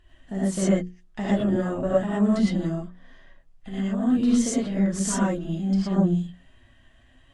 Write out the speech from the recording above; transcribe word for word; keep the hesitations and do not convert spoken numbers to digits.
I said, I don't know, but I want to know. And I want you to sit here beside me and tell me.